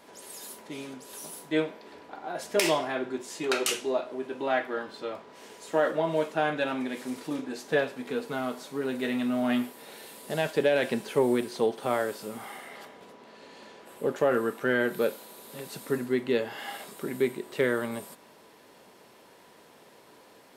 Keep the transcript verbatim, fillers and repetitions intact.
They, I still don't have a good seal with the black with the blackworm, so let's try it one more time. Then I'm going to conclude this test because now it's really getting annoying. And after that, I can throw away this old tire, so or try to repair it. But it's a pretty big, uh, pretty big tear in it.